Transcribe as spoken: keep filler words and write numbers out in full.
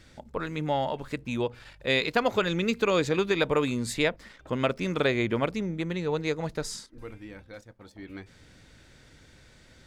por el mismo objetivo. Eh, estamos con el ministro de Salud de la provincia, con Martín Regueiro. Martín, bienvenido, buen día, ¿cómo estás? Buenos días, gracias por recibirme.